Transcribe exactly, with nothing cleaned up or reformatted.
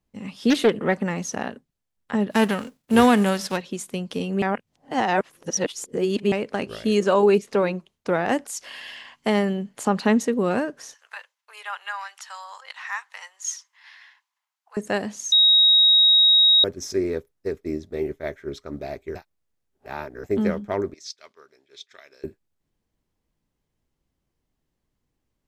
Yeah, he should recognize that. I I don't. No one knows what he's thinking. We are right? Like right. He's always throwing threats, and sometimes it works, but we don't know until it happens with us. I'd like to see if if these manufacturers come back here. I think mm-hmm. they'll probably be stubborn and just try to